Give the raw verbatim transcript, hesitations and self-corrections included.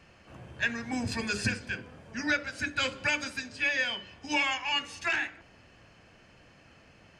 and removed from the system. You represent those brothers in jail who are on strike.